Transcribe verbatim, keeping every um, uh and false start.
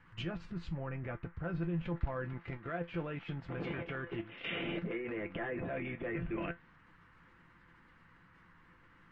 Just this morning got the presidential pardon. Congratulations, Mister Turkey. Hey there, guys. How you guys doing?